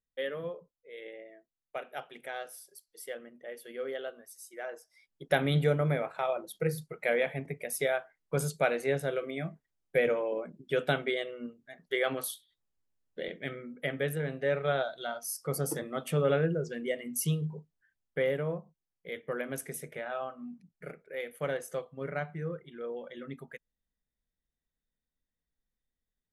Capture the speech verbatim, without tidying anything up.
pero eh, pa- aplicadas especialmente a eso. Yo veía las necesidades y también yo no me bajaba los precios porque había gente que hacía cosas parecidas a lo mío, pero yo también, eh, digamos, eh, en, en vez de vender la- las cosas en ocho dólares, las vendían en cinco, pero el problema es que se quedaron r- eh, fuera de stock muy rápido y luego el único que